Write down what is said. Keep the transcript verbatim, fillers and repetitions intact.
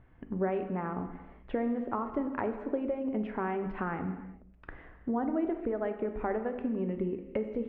right now, during this often isolating and trying time. One way to feel like you're part of a community is to